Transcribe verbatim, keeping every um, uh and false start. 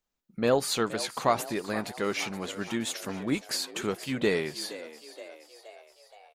Mail service across the Atlantic Ocean was reduced from weeks to a few days.